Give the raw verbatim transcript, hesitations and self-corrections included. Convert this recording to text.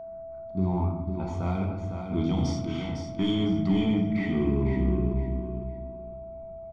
dans la salle, l'audience, et donc... Euh